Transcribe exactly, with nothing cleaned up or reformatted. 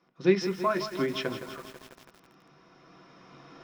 They suffice to each other.